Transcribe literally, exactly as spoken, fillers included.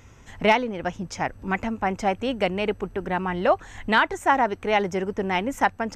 Rally నిర్వహించారు. మఠం పంచాయతీ గన్నేరుపుట్టు గ్రామాల్లో నాటుసారా విక్రయాలు జరుగుతున్నాయని సర్పంచ్